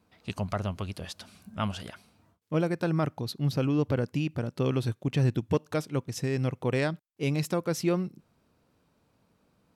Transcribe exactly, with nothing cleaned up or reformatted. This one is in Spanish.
que comparta un poquito esto. Vamos allá. Hola, ¿qué tal, Marcos? Un saludo para ti y para todos los escuchas de tu podcast, Lo que sé de Norcorea. En esta ocasión